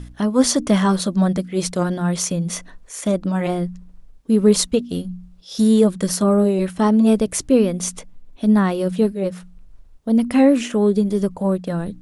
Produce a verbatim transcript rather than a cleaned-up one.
"I was at the house of Monte Cristo on our sins," said Morel. "We were speaking, he of the sorrow your family had experienced, and I of your grief, when a carriage rolled into the courtyard.